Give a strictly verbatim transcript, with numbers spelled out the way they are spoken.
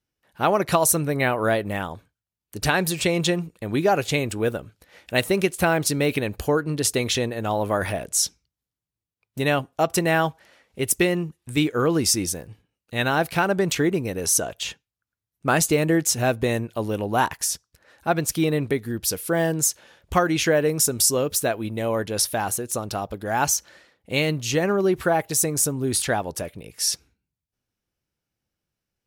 I want to call something out right now. The times are changing, and we got to change with them. And I think it's time to make an important distinction in all of our heads. You know, up to now, it's been the early season, and I've kind of been treating it as such. My standards have been a little lax. I've been skiing in big groups of friends, party shredding some slopes that we know are just facets on top of grass, and generally practicing some loose travel techniques.